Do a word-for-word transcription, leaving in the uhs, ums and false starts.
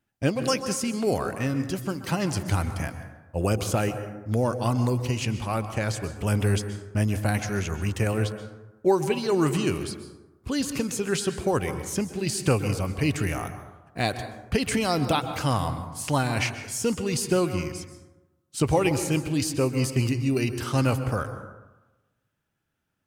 and would like to see more and different kinds of content, a website, more on-location podcasts with blenders, manufacturers, or retailers, or video reviews, please consider supporting Simply Stogies on Patreon at patreon.com slash Simply Stogies. Supporting Simply Stogies can get you a ton of perks.